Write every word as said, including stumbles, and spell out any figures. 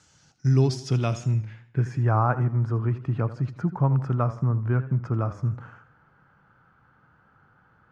loszulassen, das Jahr eben so richtig auf sich zukommen zu lassen und wirken zu lassen.